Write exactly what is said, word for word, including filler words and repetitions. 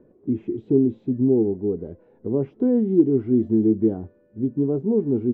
тысяча девятьсот семьдесят седьмого года. Во что я верю, жизнь любя? Ведь невозможно жить